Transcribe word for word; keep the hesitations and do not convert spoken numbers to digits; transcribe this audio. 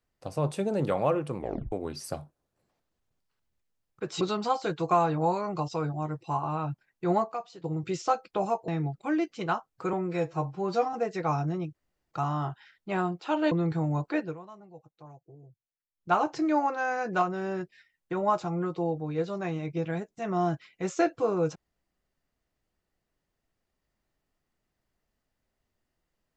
나서 최근엔 영화를 좀 보고 있어. 그치. 요즘 사실 누가 영화관 가서 영화를 봐. 영화값이 너무 비싸기도 하고, 네, 뭐 퀄리티나 그런 게 다 보장되지가 않으니까 그냥 차라리 보는 경우가 꽤 늘어나는 것 같더라고. 나 같은 경우는 나는 영화 장르도 뭐 예전에 얘기를 했지만 에스에프